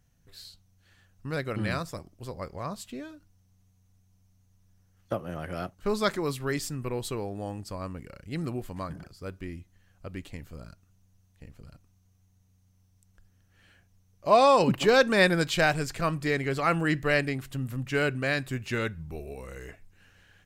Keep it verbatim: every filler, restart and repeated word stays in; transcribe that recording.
Remember they got mm. announced, like, was it like last year? Something like that. Feels like it was recent, but also a long time ago. Even The Wolf Among yeah. Us, I'd be, I'd be keen for that. Keen for that. Oh, Jerdman in the chat has come down. He goes, I'm rebranding from, from Jerdman to Jerd Boy.